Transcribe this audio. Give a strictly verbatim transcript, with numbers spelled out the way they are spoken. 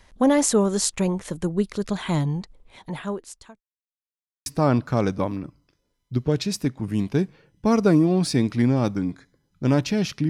When I saw the strength of the weak little hand and how its touch sta în cale, doamnă. După aceste cuvinte, Pardailon se înclină adânc. În aceeași clipă